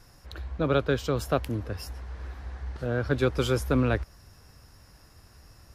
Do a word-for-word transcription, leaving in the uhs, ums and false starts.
Dobra, to jeszcze ostatni test. Chodzi o to, że jestem lekki.